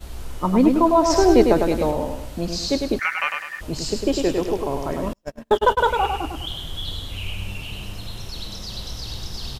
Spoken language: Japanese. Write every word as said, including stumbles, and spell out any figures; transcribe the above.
アメリカは住んでたけど、ミシシッピ、ミシシッピ州どこかわかります？